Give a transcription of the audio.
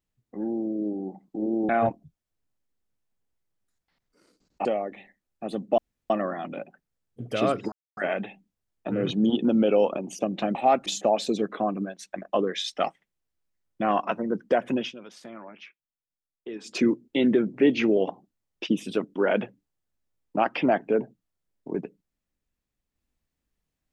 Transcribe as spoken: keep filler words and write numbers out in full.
Ooh, ooh. Now, dog has a bun around it. It does. Which is bread. And mm. there's meat in the middle and sometimes hot sauces or condiments and other stuff. Now, I think the definition of a sandwich is two individual pieces of bread, not connected, with